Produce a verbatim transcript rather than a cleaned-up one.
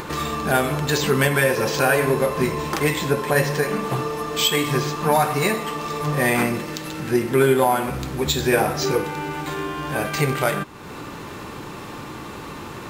Um, just remember, as I say, we've got the edge of the plastic sheet is right here, and the blue line, which is our sort of uh, template.